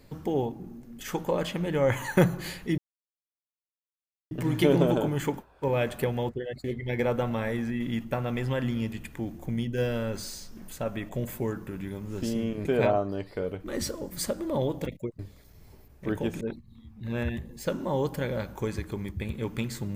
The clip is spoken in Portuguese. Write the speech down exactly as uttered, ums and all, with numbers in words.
pô, chocolate é melhor. E por que que eu não vou comer chocolate, que é uma alternativa que me agrada mais e, e tá na mesma linha de, tipo, comidas, sabe, conforto, digamos assim. Sim, Cara, será, né, cara? mas ó, sabe uma outra coisa? É Porque complicado. se... Né? Sabe uma outra coisa que eu, me, pen- eu penso